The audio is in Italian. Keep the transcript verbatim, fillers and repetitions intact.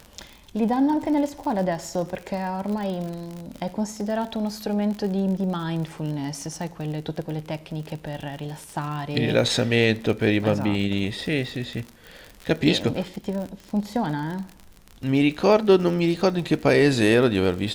Li danno anche nelle scuole adesso, perché ormai mh, è considerato uno strumento di, di mindfulness, sai, quelle, tutte quelle tecniche per rilassare. Il rilassamento per i bambini, esatto. Sì, sì, sì, capisco. E effettivamente funziona, eh? Mi ricordo, non mi ricordo in che paese ero di aver visto